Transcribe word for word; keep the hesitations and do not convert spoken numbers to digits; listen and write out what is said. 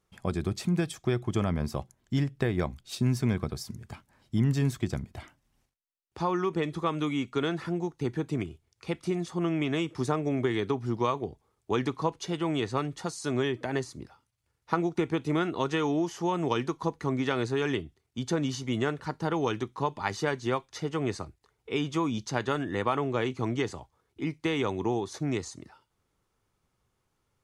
어제도 침대 축구에 고전하면서 일 대 영 신승을 거뒀습니다. 임진수 기자입니다. 파울루 벤투 감독이 이끄는 한국 대표팀이 캡틴 손흥민의 부상 공백에도 불구하고 월드컵 최종 예선 첫 승을 따냈습니다. 한국 대표팀은 어제 오후 수원 월드컵 경기장에서 열린 이천이십이 년 카타르 월드컵 아시아 지역 최종 예선 A조 이 차전 레바논과의 경기에서 일 대 영으로 승리했습니다.